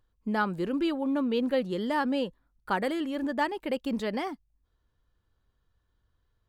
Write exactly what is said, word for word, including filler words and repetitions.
நாம் விரும்பி உண்ணும் மீன்கள் எல்லாமே கடலில் இருந்துதானே கிடைக்கின்றன.